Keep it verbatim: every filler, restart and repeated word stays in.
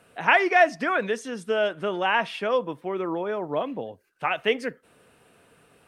How you guys doing? This is the the last show before the Royal Rumble. Things are